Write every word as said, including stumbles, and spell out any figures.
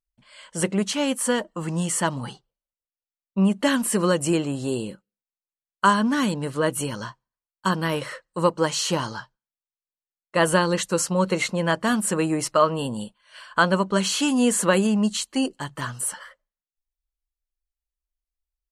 заключается в ней самой. Не танцы владели ею, а она ими владела, она их воплощала. Казалось, что смотришь не на танцы в ее исполнении, а на воплощение своей мечты о танцах.